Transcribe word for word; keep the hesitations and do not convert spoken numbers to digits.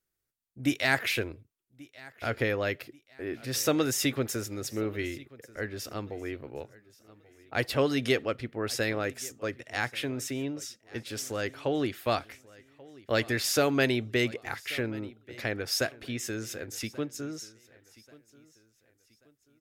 the action. The action. Okay, like okay, just some of the sequences in this movie are just unbelievable. I totally get what people were saying, like like the action scenes. It's just like holy fuck. Like there's so many big action kind of set pieces and sequences.